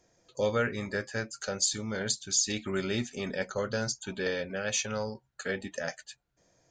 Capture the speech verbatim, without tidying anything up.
over-indebted consumers to seek relief in accordance to the National Credit Act.